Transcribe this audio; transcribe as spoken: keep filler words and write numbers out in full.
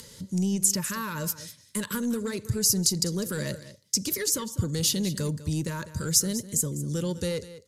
needs to have, and I'm the right person to deliver it. To give yourself permission to go be that person is a little bit